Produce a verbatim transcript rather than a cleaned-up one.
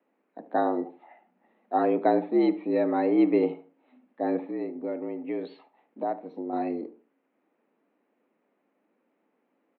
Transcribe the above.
account. Uh, you can see it here, my eBay. You can see Godwin Juice. That is my